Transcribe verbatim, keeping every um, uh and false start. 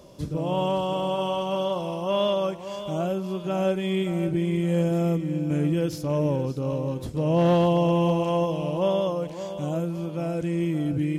وای از غریبی امه سادات، وای از غریبی